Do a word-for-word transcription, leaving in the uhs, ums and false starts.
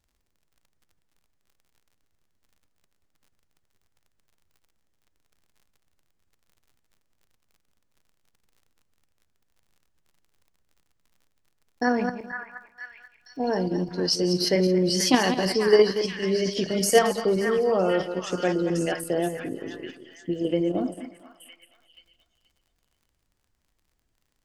Ah ouais. Ah ouais, donc heu, c'est une famille de musiciens là, parce que vous avez des petits des petits concerts entre vous, heu, pour je sais pas, les anniversaires, les les événements?